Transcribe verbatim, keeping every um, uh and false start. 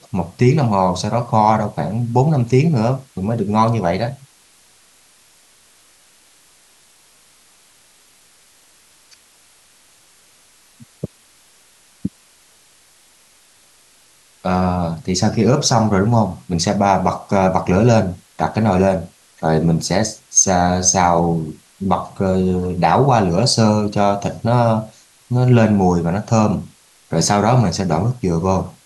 Một tiếng đồng hồ, sau đó kho đâu khoảng bốn năm tiếng nữa thì mới được ngon như vậy đó. Ờ, thì sau khi ướp xong rồi đúng không, mình sẽ ba bật ờ, bật lửa lên, đặt cái nồi lên, rồi mình sẽ xào, xào bật ờ, đảo qua lửa sơ cho thịt nó nó lên mùi và nó thơm, rồi sau đó mình sẽ đổ nước dừa vô.